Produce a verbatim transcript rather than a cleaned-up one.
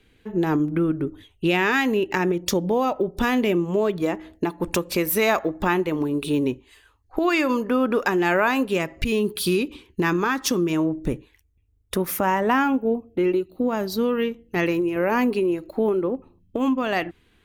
na mdudu, yaani ametoboa upande mmoja na kutokezea upande mwingine. Huyu mdudu ana rangi ya pinki na macho meupe. Tufaa langu lilikuwa zuri na lenye rangi nyekundu. Umbo la